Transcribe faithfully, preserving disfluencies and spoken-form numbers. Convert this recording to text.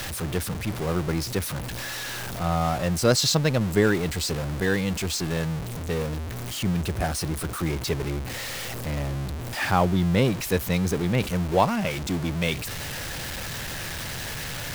for different people. Everybody's different. Uh, and so that's just something I'm very interested in. I'm very interested in the human capacity for creativity and how we make the things that we make, and why do we make